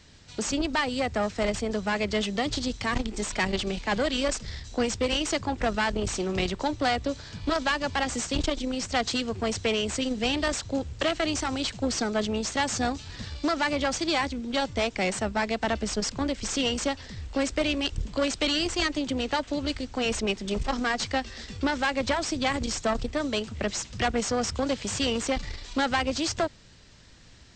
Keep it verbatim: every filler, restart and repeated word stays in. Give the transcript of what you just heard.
O Cine Bahia está oferecendo vaga de ajudante de carga e descarga de mercadorias, com experiência comprovada em ensino médio completo, uma vaga para assistente administrativo com experiência em vendas, preferencialmente cursando administração, uma vaga de auxiliar de biblioteca. Essa vaga é para pessoas com deficiência, com, com experiência em atendimento ao público e conhecimento de informática, uma vaga de auxiliar de estoque também para pessoas com deficiência, uma vaga de estoque